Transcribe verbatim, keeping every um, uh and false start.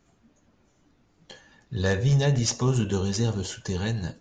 La Vina dispose de réserves souterraines.